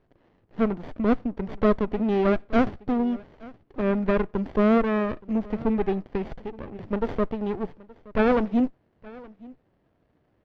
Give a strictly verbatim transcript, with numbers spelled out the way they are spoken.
haben wir das gemacht und dann steht halt irgendwie Achtung, ähm, während dem Fahren muss dich unbedingt festheben. Und ich meine, das steht irgendwie auf Teil am Hintergrund.